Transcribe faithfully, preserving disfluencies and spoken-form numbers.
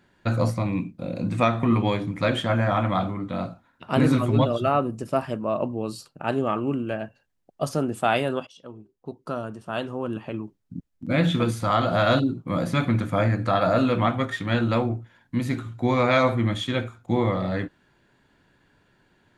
لك اصلا الدفاع كله بايظ، ما تلعبش علي علي معلول ده. علي نزل في معلول لو ماتش. لعب الدفاع هيبقى أبوظ. علي معلول آه، أصلا دفاعيا وحش قوي. كوكا دفاعيا هو اللي حلو. ماشي، بس على الاقل سيبك من دفاعيا، انت على الاقل معاك باك شمال، لو مسك الكوره هيعرف يمشي لك الكوره.